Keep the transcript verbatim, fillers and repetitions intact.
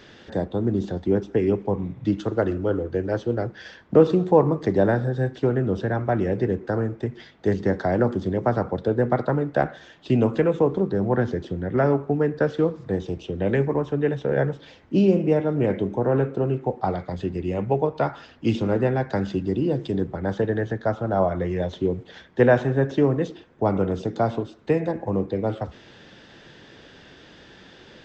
acto administrativo expedido por dicho organismo del orden nacional, nos informan que ya las excepciones no serán válidas directamente desde acá de la Oficina de Pasaportes Departamental, sino que nosotros debemos recepcionar la documentación, recepcionar la información de los ciudadanos y enviarla mediante un correo electrónico a la Cancillería en Bogotá, y son allá en la Cancillería quienes van a hacer en ese caso la validación de las excepciones, cuando en este caso tengan o no tengan su